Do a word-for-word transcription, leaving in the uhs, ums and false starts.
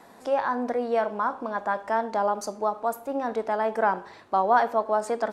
Andri Yermak mengatakan dalam sebuah postingan di Telegram bahwa evakuasi tersebut